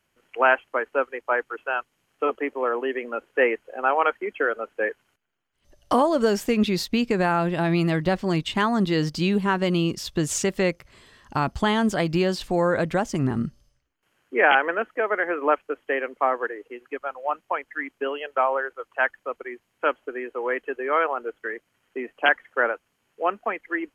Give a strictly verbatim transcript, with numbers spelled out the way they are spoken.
slashed by seventy-five percent, so people are leaving the state, and I want a future in the state. All of those things you speak about, I mean, they're definitely challenges. Do you have any specific uh, plans, ideas for addressing them? Yeah, I mean, this governor has left the state in poverty. He's given one point three billion dollars of tax subsidies, subsidies away to the oil industry, these tax credits. one point three